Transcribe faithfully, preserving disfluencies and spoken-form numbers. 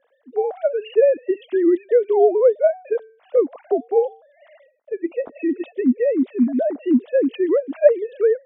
We'll have a shared history which goes all the way back to folk football. It begins to distinct games in the nineteenth century when famously